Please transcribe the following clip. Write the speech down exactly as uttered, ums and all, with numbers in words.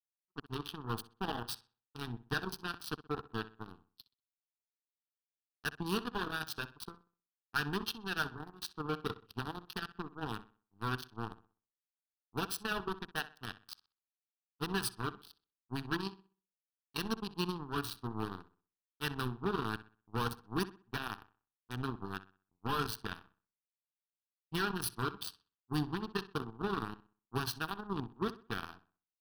information was false and does not support their claims. At the end of our last episode, I mentioned that I want us to look at John chapter one, verse one. Let's now look at that text. In this verse, we read, "In the beginning was the Word, and the Word was with God, and the Word was God." Here in this verse, we read that the Word was not only with God,